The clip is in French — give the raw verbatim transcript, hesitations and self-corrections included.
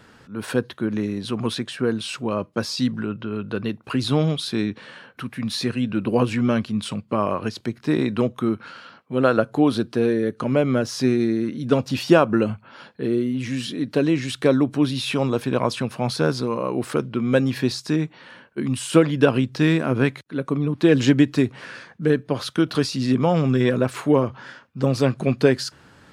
Le fait que les homosexuels soient passibles de, d'années de prison, c'est toute une série de droits humains qui ne sont pas respectés. Et donc, euh, voilà, la cause était quand même assez identifiable. Et il est allé jusqu'à l'opposition de la Fédération française au fait de manifester une solidarité avec la communauté L G B T. Mais parce que, précisément, on est à la fois dans un contexte